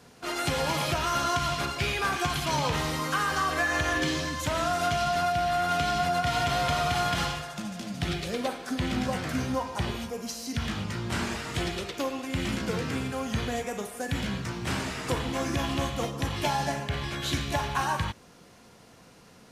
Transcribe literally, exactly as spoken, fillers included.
ぎっしり色とりどりの夢がどっさりこの世のどこかで光って